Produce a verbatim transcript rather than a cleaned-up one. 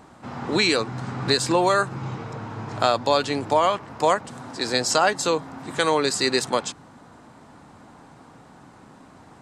wheel. This lower uh, bulging part, part is inside, so you can only see this much.